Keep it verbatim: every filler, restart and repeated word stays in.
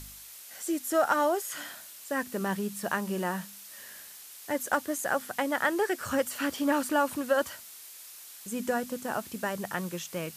Sieht so aus, sagte Marie zu Angela, als ob es auf eine andere Kreuzfahrt hinauslaufen wird. Sie deutete auf die beiden Angestellten